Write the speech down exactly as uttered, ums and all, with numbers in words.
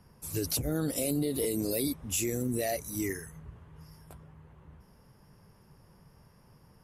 The term ended in late June that year.